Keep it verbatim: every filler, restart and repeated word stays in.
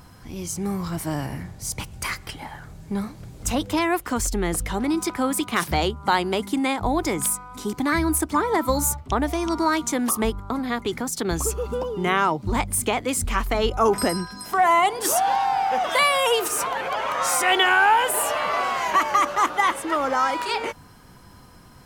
is more of a spectacular, no? Take care of customers coming into Cozy Cafe by making their orders. Keep an eye on supply levels. Unavailable items make unhappy customers. Now, let's get this cafe open. Friends! Thieves! Sinners! That's more like it.